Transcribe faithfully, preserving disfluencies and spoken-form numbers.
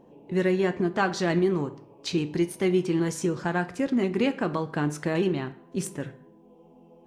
Вероятно, также Аминот, чей представитель носил характерное греко-балканское имя – Истер.